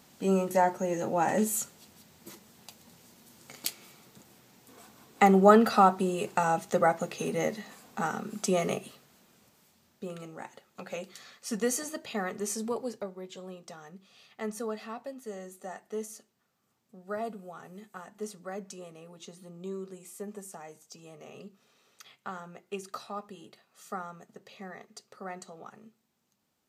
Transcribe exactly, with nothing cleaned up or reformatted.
being exactly as it was, and one copy of the replicated um, D N A being in red. Okay, so this is the parent. This is what was originally done. And so what happens is that this red one, uh, this red D N A, which is the newly synthesized D N A, um, is copied from the parent, parental one.